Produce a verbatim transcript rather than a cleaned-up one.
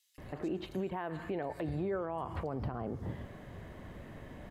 Like we each, we'd have, you know, a year off one time.